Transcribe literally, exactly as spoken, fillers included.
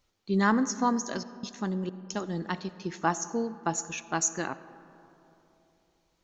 Die Namensform ist also nicht von dem gleichlautenden Adjektiv vasco, baskisch Baske ab.